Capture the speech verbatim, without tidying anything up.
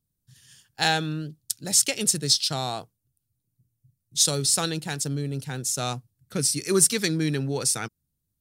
Um, let's get into this chart. So sun in Cancer, moon in Cancer, because it was giving moon and water sign.